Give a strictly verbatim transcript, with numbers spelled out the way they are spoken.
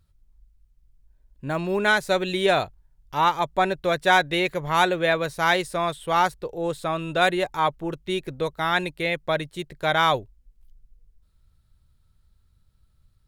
नमूनासभ लिअ आ अपन त्वचा देखभाल व्यवसायसँ स्वास्थ्य ओ सौन्दर्य आपूर्तिक दोकानकेँ परिचित कराउ।